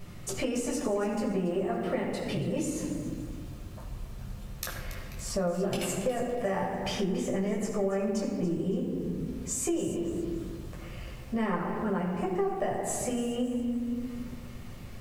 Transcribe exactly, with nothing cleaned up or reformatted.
This piece is going to be a print piece. So let's get that piece, and it's going to be C. Now, when I pick up that C